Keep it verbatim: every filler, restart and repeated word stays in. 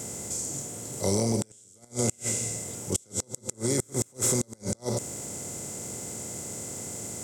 Ao longo desses anos, o setor petrolífero foi fundamental